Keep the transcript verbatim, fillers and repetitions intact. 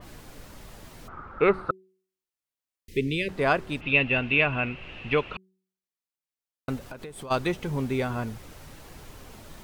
ਇਸ ਪਿੰਨੀਆਂ ਤਿਆਰ ਕੀਤੀਆਂ ਜਾਂਦੀਆਂ ਹਨ ਜੋ ਖਾਣ ਅਤੇ ਸਵਾਦਿਸ਼ਟ ਹੁੰਦੀਆਂ ਹਨ।